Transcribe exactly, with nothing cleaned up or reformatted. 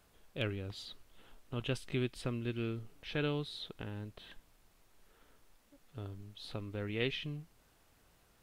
areas. Now just give it some little shadows and um, some variation.